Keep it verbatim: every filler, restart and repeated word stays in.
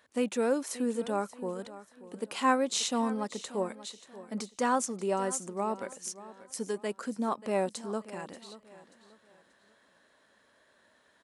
They drove through the dark wood, but the carriage shone like a torch, and it dazzled the eyes of the robbers, so that they could not bear to look at it.